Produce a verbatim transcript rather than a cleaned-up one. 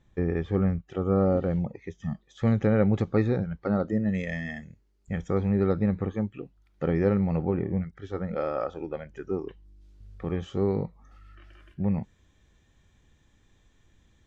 eh, suelen tratar, en, suelen tener en muchos países, en España la tienen y en, y en Estados Unidos la tienen, por ejemplo, para evitar el monopolio, que una empresa tenga absolutamente todo. Por eso, bueno,